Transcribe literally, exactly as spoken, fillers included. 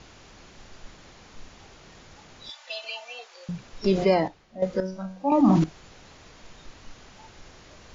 Тебя это знакомо?